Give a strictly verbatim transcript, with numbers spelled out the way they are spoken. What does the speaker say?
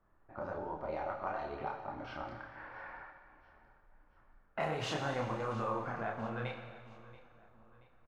az európai árakkal elég látványosan. Erre is csak nagyon bonyolult dolgokat lehet mondani.